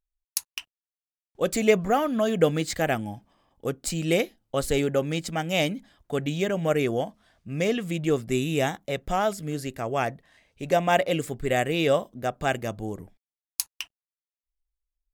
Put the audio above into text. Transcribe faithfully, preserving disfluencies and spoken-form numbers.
Otile Brown noyudo mich karang'o? Otile oseyudo mich mang'eny kod yiero moriwo Male Video of the Year e Pulse Music Award higa mar elufu piero ariyo gi apar gaboro.